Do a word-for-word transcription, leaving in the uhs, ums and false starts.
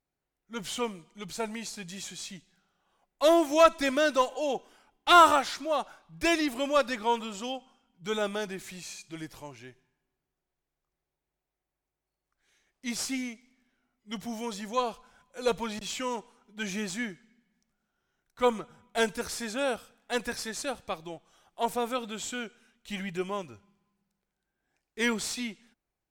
Le, psaume, le psalmiste dit ceci. Envoie tes mains d'en haut, arrache-moi, délivre-moi des grandes eaux, de la main des fils de l'étranger. Ici, nous pouvons y voir la position de Jésus comme intercesseur, intercesseur pardon, en faveur de ceux qui lui demandent. Et aussi